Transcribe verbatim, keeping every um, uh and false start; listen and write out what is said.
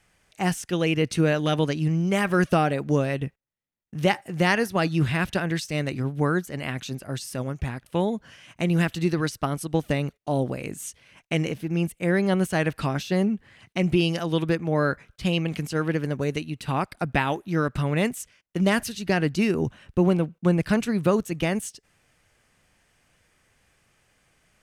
escalated to a level that you never thought it would. That that is why you have to understand that your words and actions are so impactful, and you have to do the responsible thing always. And if it means erring on the side of caution and being a little bit more tame and conservative in the way that you talk about your opponents, then that's what you got to do. But when the when the country votes against